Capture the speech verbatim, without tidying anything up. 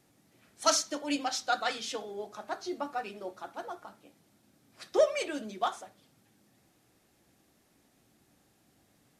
刺しておりました大小を形ばかりの刀掛け、ふと見る庭先、